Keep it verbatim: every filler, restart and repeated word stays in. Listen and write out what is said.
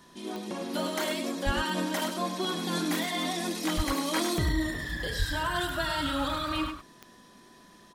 Aproveitar o meu comportamento, deixar o velho homem